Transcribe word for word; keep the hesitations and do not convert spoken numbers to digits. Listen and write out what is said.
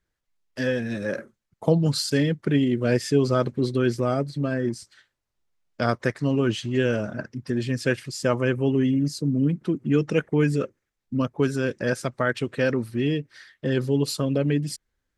É, como sempre, vai ser usado para os dois lados, mas a tecnologia, a inteligência artificial vai evoluir isso muito. E outra coisa, uma coisa, essa parte eu quero ver, é a evolução da medicina.